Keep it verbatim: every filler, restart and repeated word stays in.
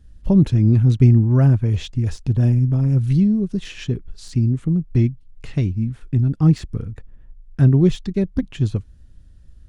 Ponting has been ravished yesterday by a view of the ship seen from a big cave in an iceberg, and wished to get pictures of